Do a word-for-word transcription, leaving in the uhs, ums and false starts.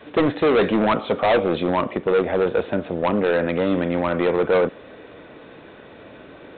things too, like you want surprises. You want people to have a sense of wonder in the game, and you want to be able to go,